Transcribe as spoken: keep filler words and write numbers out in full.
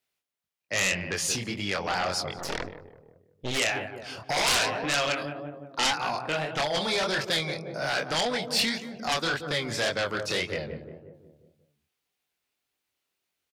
and the C B D allows me to. Yeah. All, no, I, go ahead. The only other thing, uh, the only two other things I've ever taken